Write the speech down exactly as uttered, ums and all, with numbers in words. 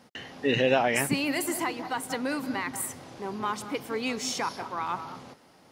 See, this is how you bust a move, Max. No mosh pit for you, Shaka Bra.